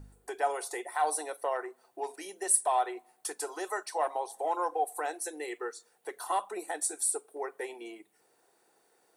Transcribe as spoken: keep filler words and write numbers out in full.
the Delaware State Housing Authority, will lead this body to deliver to our most vulnerable friends and neighbors the comprehensive support they need